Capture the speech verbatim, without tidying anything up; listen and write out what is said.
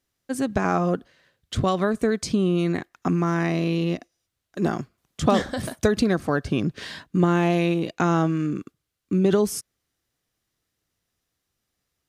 I was about twelve or thirteen. My, no, twelve, thirteen or fourteen. My um, middle